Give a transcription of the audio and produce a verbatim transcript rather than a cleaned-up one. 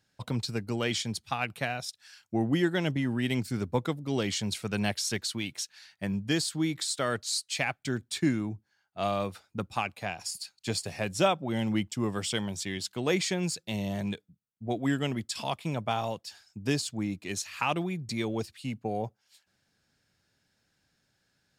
Welcome to the Galatians podcast, where we are going to be reading through the book of Galatians for the next six weeks. And this week starts chapter two of the podcast. Just a heads up, we're in week two of our sermon series, Galatians, and what we're going to be talking about this week is how do we deal with people